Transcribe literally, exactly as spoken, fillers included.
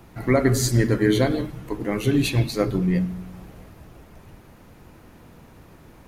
"Kulawiec z niedowierzaniem pogrążyli się w zadumie."